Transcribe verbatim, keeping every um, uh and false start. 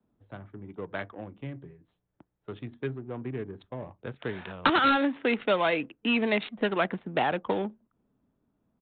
it's time for me to go back on campus. So she's physically going to be there this fall. That's pretty dope. I honestly feel like even if she took like a sabbatical,